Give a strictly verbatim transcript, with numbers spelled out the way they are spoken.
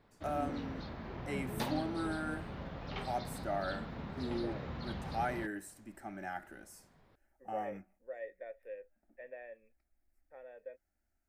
Um, a former pop star who retires to become an actress. Right, um, right, that's it. And then kind of then